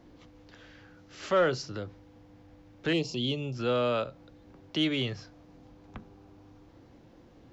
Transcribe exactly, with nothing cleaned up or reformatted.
First, place in the dividends.